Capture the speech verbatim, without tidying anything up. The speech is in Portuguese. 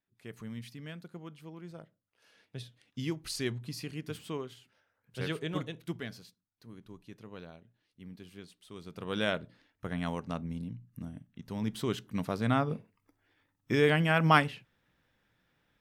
que foi um investimento, acabou de desvalorizar. Mas... E eu percebo que isso irrita as pessoas. Mas eu, eu não, eu... Tu pensas, eu estou aqui a trabalhar, e muitas vezes pessoas a trabalhar para ganhar o ordenado mínimo, não é? E estão ali pessoas que não fazem nada a ganhar mais.